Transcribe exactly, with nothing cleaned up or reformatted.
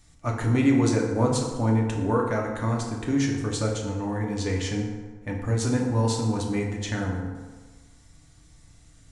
A committee was at once appointed to work out a constitution for such an organization, and President Wilson was made the chairman.